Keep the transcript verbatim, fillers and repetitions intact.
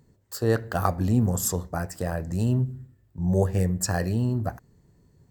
توی قبلی ما صحبت کردیم مهمترین و